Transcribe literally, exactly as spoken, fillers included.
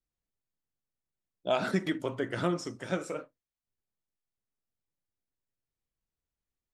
Ah, que hipotecaron su casa.